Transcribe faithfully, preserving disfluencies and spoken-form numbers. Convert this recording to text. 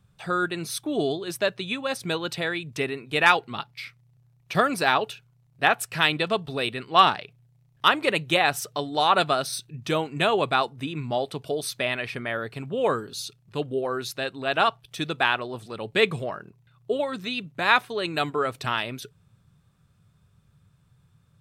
heard in school is that the U S military didn't get out much. Turns out, that's kind of a blatant lie. I'm gonna guess a lot of us don't know about the multiple Spanish-American Wars, the wars that led up to the Battle of Little Bighorn, or the baffling number of times